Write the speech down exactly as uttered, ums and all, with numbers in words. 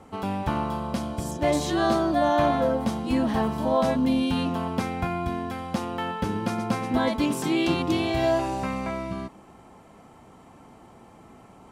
Special love you have for me, my Dixie dear.